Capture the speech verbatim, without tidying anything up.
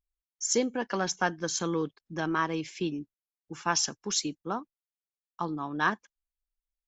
Sempre que l'estat de salut de mare i fill ho faça possible, el nounat